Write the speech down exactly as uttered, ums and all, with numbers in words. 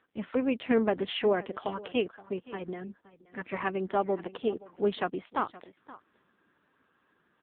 If we return by the shore to Claw Cape, replied Nym, after having doubled the cape, we shall be stopped.